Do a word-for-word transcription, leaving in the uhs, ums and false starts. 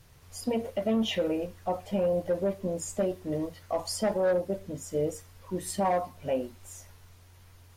Smith eventually obtained the written statement of several witnesses who saw the plates.